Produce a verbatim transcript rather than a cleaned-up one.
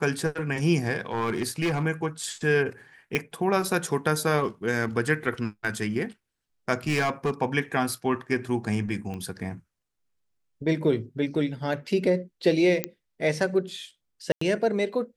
Culture नहीं है, और इसलिए हमें कुछ एक थोड़ा सा छोटा सा बजट रखना चाहिए ताकि आप पब्लिक ट्रांसपोर्ट के थ्रू कहीं भी घूम सकें। बिल्कुल बिल्कुल, हाँ ठीक है, चलिए ऐसा कुछ सही है। पर मेरे को